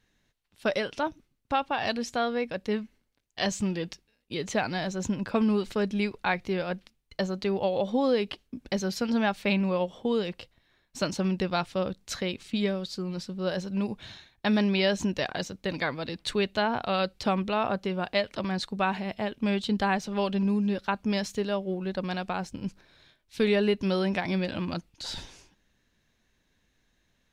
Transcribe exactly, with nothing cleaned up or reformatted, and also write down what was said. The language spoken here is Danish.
forældre påpeger det stadigvæk, og det er sådan lidt irriterende. Altså sådan, kom nu ud for et liv-agtigt, og altså, det er jo overhovedet ikke, altså sådan som jeg er fan nu, er overhovedet ikke sådan som det var for tre, fire år siden og så videre. Altså nu er man mere sådan der, altså dengang var det Twitter og Tumblr, og det var alt, og man skulle bare have alt merchandise, og hvor det nu er ret mere stille og roligt, og man er bare sådan, følger lidt med en gang imellem, og